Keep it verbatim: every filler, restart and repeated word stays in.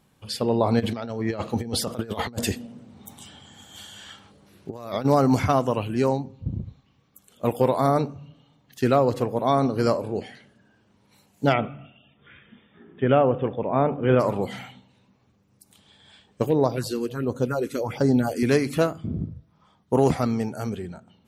أسأل الله أن يجمعنا وإياكم في مستقر رحمته. وعنوان المحاضرة اليوم القرآن، تلاوة القرآن غذاء الروح. نعم، تلاوة القرآن غذاء الروح. يقول الله عز وجل: وكذلك أوحينا إليك روحا من أمرنا.